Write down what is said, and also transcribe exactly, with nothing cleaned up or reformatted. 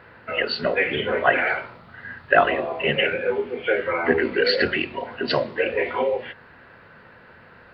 He has no human life value in him to do this to people, his own people.